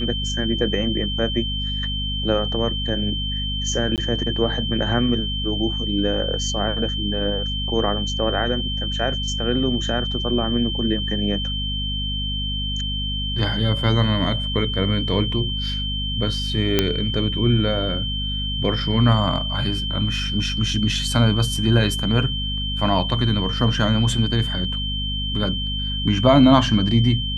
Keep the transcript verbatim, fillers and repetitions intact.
عندك السنة دي تدعيم بإمبابي، لو يعتبر كان السنة اللي فاتت واحد من أهم الوجوه ال- الصاعدة في ال- في الكورة على مستوى العالم. أنت مش عارف تستغله ومش عارف تطلع منه كل إمكانياته. دي حقيقة فعلا، أنا معاك في كل الكلام اللي أنت قلته. بس آه، أنت بتقول آه، برشلونة عايز مش مش مش مش السنة دي بس دي اللي هيستمر. فأنا أعتقد إن برشلونة مش هيعمل موسم ده تاني في حياته بجد. مش بقى إن أنا عشان مدريدي